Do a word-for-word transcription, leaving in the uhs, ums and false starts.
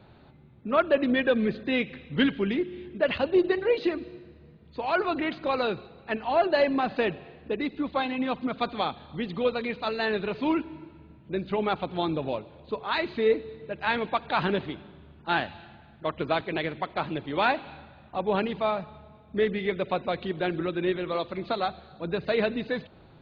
Not that he made a mistake willfully, that hadith didn't reach him. So all were great scholars, and all the Aimma said that if you find any of my fatwa which goes against Allah and His Rasul, then throw my fatwa on the wall. So I say that I am a Pakka Hanafi. I, Doctor Zakir Naik, is a Pakka Hanafi. Why? Abu Hanifa maybe gave the fatwa, keep down below the navel while offering salah, but the Sahih hadith says